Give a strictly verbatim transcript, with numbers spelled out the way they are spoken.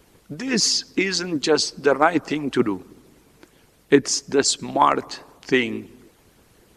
This isn't just the right thing to do, it's the smart thing